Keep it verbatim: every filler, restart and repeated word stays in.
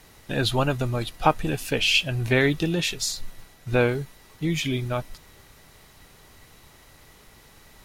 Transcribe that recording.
is one of the most popular fish and very delicious, though usually not